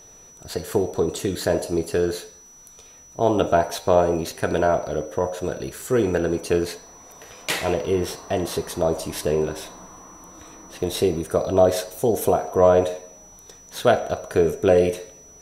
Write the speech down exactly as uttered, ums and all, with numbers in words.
I say four point two centimeters. On the back spine he's coming out at approximately three millimeters, and it is N six ninety stainless. As you can see, we've got a nice full flat grind, swept up curved blade,